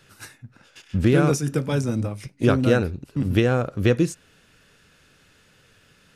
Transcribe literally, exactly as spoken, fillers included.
Wer, Schön, dass ich dabei sein darf. Vielen ja, Dank. Gerne. Wer, wer bist